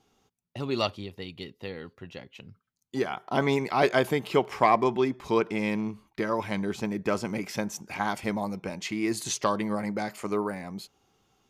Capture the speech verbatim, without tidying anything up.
He'll be lucky if they get their projection. Yeah, I mean, I, I think he'll probably put in Darrell Henderson. It doesn't make sense to have him on the bench. He is the starting running back for the Rams.